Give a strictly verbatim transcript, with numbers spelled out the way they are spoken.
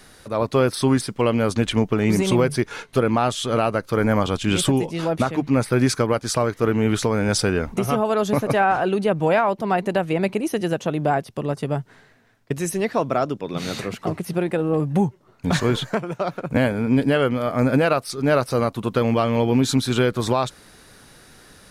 Ale to je súvisí podľa mňa s niečím úplne iným. Sú veci, ktoré máš ráda, ktoré nemáš. Čiže sú nákupné strediska v Bratislave, ktoré mi vyslovene nesedia. Ty Aha. si hovoril, že sa ťa ľudia boja, o tom aj teda vieme. Kedy sa ťa začali báť podľa teba? Keď si si nechal bradu, podľa mňa trošku. Ale keď si prvýkrát bol bu. Myslíš? Nie, ne, neviem. Nerad, nerad sa na túto tému bavím, lebo myslím si, že je to zvlášť